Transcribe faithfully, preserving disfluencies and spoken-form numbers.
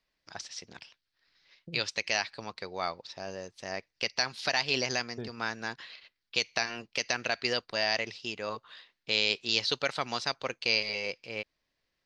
asesinarla. Y vos te quedas como que wow, o sea, de- o sea, qué tan frágil es la mente Sí. humana, qué tan, qué tan rápido puede dar el giro. Eh, y es súper famosa porque